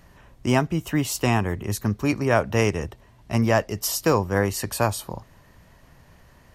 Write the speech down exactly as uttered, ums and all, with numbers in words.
The M P three standard is completely outdated, and yet it's still very successful.